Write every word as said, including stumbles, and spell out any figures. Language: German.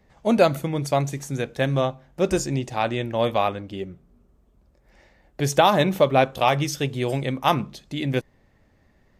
Und am fünfundzwanzigsten September wird es in Italien Neuwahlen geben. Bis dahin verbleibt Draghis Regierung im Amt. Die Investitionen